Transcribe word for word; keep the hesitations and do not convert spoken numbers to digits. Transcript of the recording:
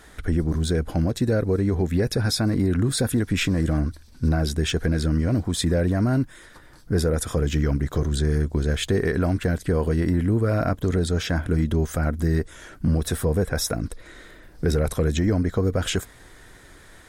پی بروز ابهاماتی درباره هویت حسن ایرلو سفیر پیشین ایران نزد شبه نظامیان حوثی در یمن، وزارت خارجه آمریکا روز گذشته اعلام کرد که آقای ایرلو و عبدالرضا شهلایی دو فرد متفاوت هستند. وزارت خارجه آمریکا به بخش